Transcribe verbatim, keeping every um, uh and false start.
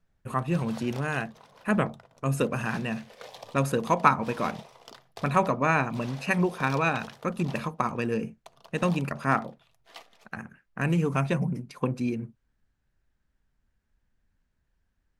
ความเชื่อของจีนว่าถ้าแบบเราเสิร์ฟอาหารเนี่ยเราเสิร์ฟข้าวเปล่าไปก่อนมันเท่ากับว่าเหมือนแช่งลูกค้าว่าก็กินแต่ข้าวเปล่าไปเลยไม่ต้องกินกับข้าวอ่าอันนี้คือความเชื่อของคนจีน